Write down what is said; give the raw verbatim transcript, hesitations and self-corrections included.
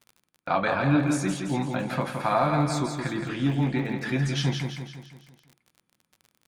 Dabei handelt es sich um ein Verfahren zur Kalibrierung der intrinsischen